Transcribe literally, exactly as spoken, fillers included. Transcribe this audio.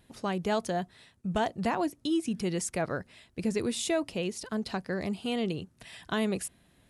Fly Delta, but that was easy to discover because it was showcased on Tucker and Hannity. I am excited